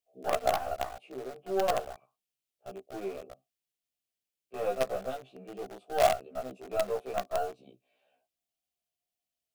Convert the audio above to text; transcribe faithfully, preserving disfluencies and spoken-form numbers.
我打了打去的人多了吧，它就贵了。对，它本身品质就不错，里面的酒店都非常高级。